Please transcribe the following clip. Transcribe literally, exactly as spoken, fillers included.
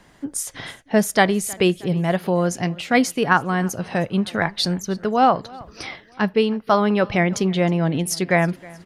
Her studies speak in metaphors and trace the outlines of her interactions with the world. I've been following your parenting journey on Instagram